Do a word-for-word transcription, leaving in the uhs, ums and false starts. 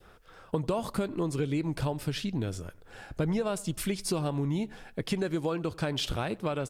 Und doch könnten unsere Leben kaum verschiedener sein. Bei mir war es die Pflicht zur Harmonie. Kinder, wir wollen doch keinen Streit, war das